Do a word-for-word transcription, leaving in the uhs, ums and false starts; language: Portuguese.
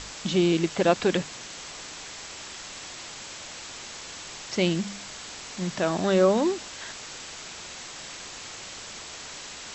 de literatura. Sim. Então eu